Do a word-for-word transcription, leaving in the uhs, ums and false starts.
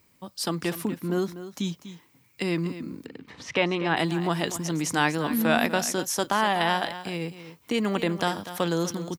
som bliver fulgt med de øhm, scanninger af livmoderhalsen, som vi snakkede om før. Ikke? Så, så der er, øh, det er nogle af dem, der får lavet sådan nogle